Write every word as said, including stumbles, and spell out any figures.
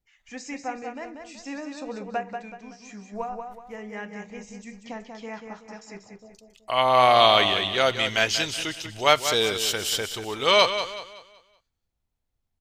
Je sais pas, mais même, tu sais, même sur le bac de douche, tu vois, il y, a- y a des résidus de calcaire par terre, c'est trop. Aïe, aïe, aïe, mais imagine ceux qui boivent ce- ce- cette eau-là.